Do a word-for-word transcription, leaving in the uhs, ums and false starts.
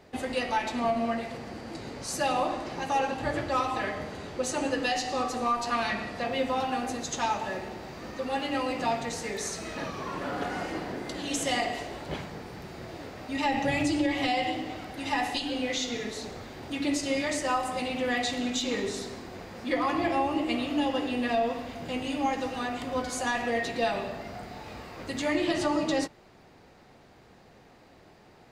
Forget by tomorrow morning. So, I thought of the perfect author with some of the best quotes of all time that we have all known since childhood. The one and only Doctor Seuss. He said, "You have brains in your head, you have feet in your shoes. You can steer yourself any direction you choose. You're on your own and you know what you know, and you are the one who will decide where to go. The journey has only just